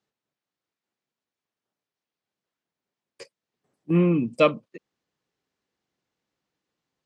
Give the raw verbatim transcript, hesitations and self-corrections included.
إمم، طَب